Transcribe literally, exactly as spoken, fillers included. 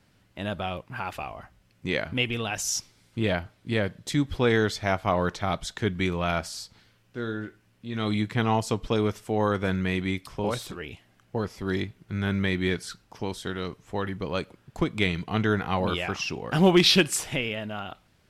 in about half hour. Yeah. Maybe less. Yeah. Yeah. Two players, half hour tops, could be less. There, you know, you can also play with four, then maybe close. Or three. Or three. And then maybe it's closer to forty, but like quick game, under an hour yeah. for sure. And what we should say, and uh,